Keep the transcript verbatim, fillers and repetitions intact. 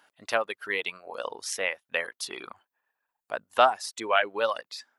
until the creating will saith thereto, but thus do I will it.